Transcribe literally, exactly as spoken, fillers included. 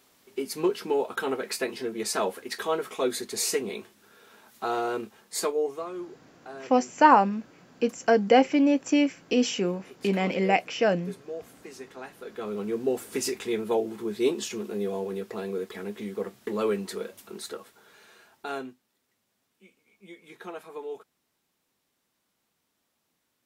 it's much more a kind of extension of yourself. It's kind of closer to singing. Um, so although... Um, For some, it's a definitive issue in an election. There's more physical effort going on. You're more physically involved with the instrument than you are when you're playing with a piano, because you've got to blow into it and stuff. Um, you, you, you kind of have a more...